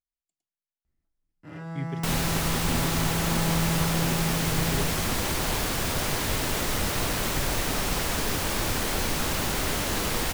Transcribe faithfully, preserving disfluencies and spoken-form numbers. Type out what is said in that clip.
Über die